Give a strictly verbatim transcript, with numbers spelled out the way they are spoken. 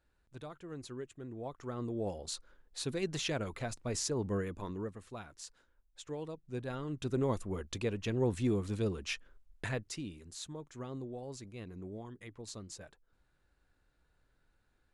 The doctor and Sir Richmond walked round the walls, surveyed the shadow cast by Silbury upon the river flats, strolled up the down to the northward to get a general view of the village, had tea and smoked round the walls again in the warm April sunset.